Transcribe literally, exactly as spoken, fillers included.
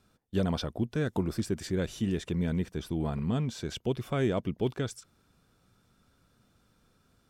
Για να μας ακούτε, ακολουθήστε τη σειρά «Χίλιες και μία νύχτες» του One Man σε Spotify, Apple Podcasts